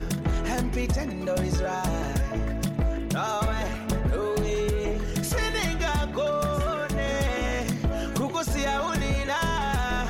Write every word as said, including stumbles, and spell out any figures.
and pretend is right. No way, no way. Senegal gone, kukusia ulina.